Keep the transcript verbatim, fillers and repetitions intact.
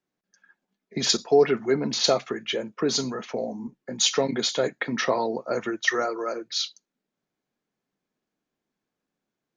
He supported women's suffrage and prison reform and stronger state control over its railroads.